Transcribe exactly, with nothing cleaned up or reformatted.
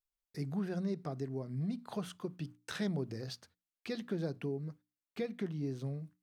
est gouverné par des lois microscopiques très modestes, quelques atomes, quelques liaisons,